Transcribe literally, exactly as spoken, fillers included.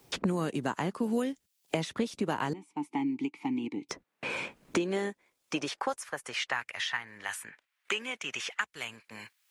Nur über Alkohol? Er spricht über alles, was deinen Blick vernebelt. Dinge, die dich kurzfristig stark erscheinen lassen. Dinge, die dich ablenken.